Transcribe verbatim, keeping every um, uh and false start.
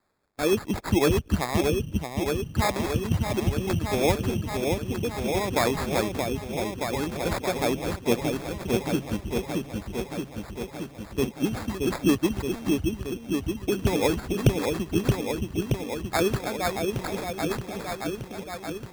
Alles ist für euch kaum, kaum, kann ich habe ich in Worten, Worten und Vorweisheit, euch das Geheimnis Gottes verhalten. Denn ich bin es für wichtig, unter euch, unter euch, unter euch, unter euch, alles allein, alles allein, alles allein, alles allein,